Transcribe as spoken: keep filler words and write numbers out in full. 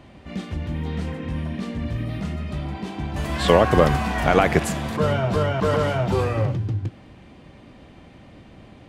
Sorakaban. I like it.